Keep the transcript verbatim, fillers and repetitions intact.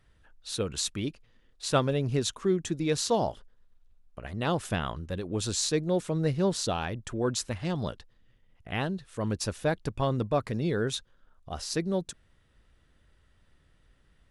so to speak, summoning his crew to the assault. But I now found that it was a signal from the hillside towards the hamlet, and, from its effect upon the buccaneers, a signal to